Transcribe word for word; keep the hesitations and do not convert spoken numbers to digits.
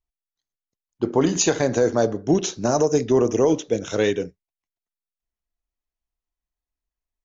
De politieagent heeft mij beboet nadat ik door het rood ben gereden.